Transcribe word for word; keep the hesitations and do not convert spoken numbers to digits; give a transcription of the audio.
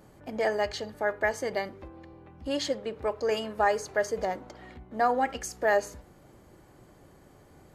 In the election for president, he should be proclaimed vice president. No one expressed